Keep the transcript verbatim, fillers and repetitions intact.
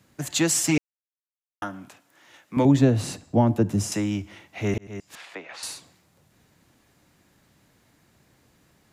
just seen his hand. Moses wanted to see his face.